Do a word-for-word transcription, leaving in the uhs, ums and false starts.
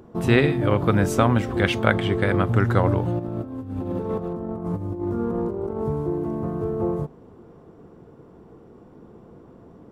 et reconnaissant, mais je vous cache pas que j'ai quand même un peu le cœur lourd.